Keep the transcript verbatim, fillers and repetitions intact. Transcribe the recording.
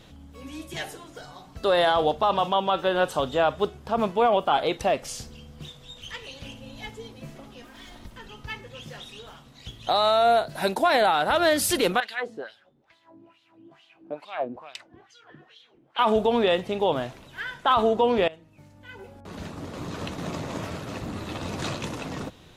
你离家出走？对啊，我爸爸妈妈跟他吵架，不，他们不让我打 Apex。啊，你你要去你朋友，他说半个多小时啊。呃，很快啦，他们四点半开始，很快很快。大湖公园听过没？啊、大湖公园。